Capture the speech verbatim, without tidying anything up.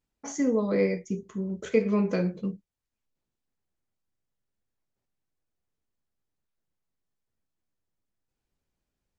fácil ou é tipo, porque é que vão tanto?